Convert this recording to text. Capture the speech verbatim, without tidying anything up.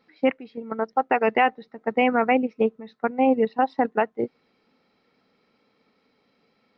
ERPis ilmunud fotoga Teaduste Akadeemia välisliikmest Cornelius Hasselbladtist.